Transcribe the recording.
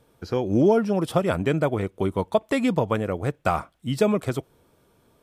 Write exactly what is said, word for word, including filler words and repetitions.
그래서 오월 중으로 처리 안 된다고 했고 이거 껍데기 법안이라고 했다. 이 점을 계속